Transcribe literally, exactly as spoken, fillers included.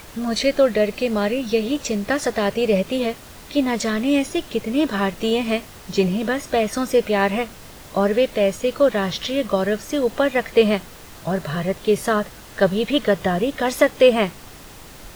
मुझे तो डर के मारे यही चिंता सताती रहती है कि न जाने ऐसे कितने भारतीय हैं जिन्हें बस पैसों से प्यार है और वे पैसे को राष्ट्रीय गौरव से ऊपर रखते हैं और भारत के साथ कभी भी गद्दारी कर सकते हैं।